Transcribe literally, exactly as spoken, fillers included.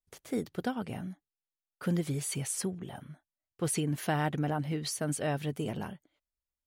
tid på dagen kunde vi se solen på sin färd mellan husens övre delar